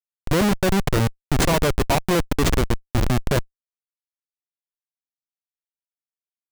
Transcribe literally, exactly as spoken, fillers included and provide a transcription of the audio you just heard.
Then we saw that the bottom of the page was